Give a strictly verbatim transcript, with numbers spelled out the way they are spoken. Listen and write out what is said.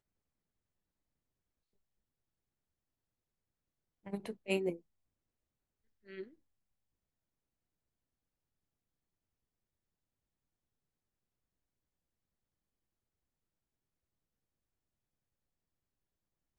Muito bem, né? Uhum.